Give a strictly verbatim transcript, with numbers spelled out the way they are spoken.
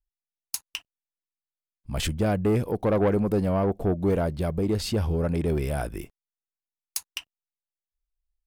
Mashujaa Day ũkoragwo arĩ mũthenya wa gũkũngũĩra njamba iria ciahũranĩire wĩyathi.